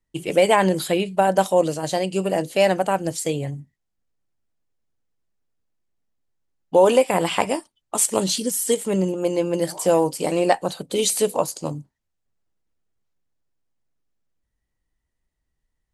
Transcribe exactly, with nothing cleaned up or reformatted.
يبقى بعيد عن الخفيف بقى ده خالص، عشان الجيوب الانفيه انا بتعب نفسيا. بقول لك على حاجه، اصلا شيل الصيف من من من اختياراتي، يعني لا ما تحطيش صيف اصلا.